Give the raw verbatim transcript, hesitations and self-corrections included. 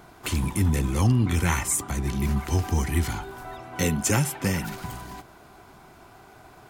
walking in the long grass by the Limpopo River. And just then,